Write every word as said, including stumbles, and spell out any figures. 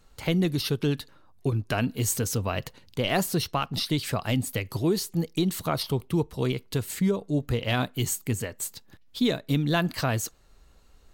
Hände geschüttelt und dann ist es soweit. Der erste Spatenstich für eins der größten Infrastrukturprojekte für O P R ist gesetzt. Hier im Landkreis